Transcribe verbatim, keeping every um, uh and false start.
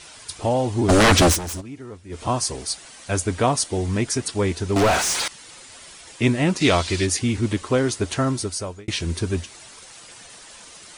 It's Paul who emerges as leader of the apostles, as the gospel makes its way to the west. In Antioch it is he who declares the terms of salvation to the